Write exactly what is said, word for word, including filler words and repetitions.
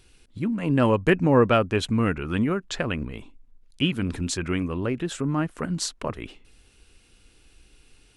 You may know a bit more about this murder than you're telling me, even considering the latest from my friend Spotty.